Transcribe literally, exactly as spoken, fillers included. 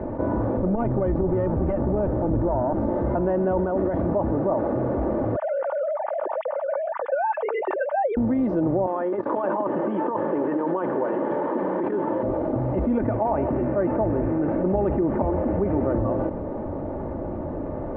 The microwaves will be able to get to work on the glass, and then they'll melt the rest of the bottle as well. The reason why it's quite hard to defrost things in your microwave, because if you look at ice, it's very solid and the, the molecules can't wiggle very much.